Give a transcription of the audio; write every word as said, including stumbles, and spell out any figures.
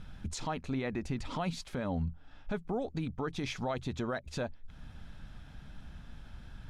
tightly edited heist film have brought the British writer-director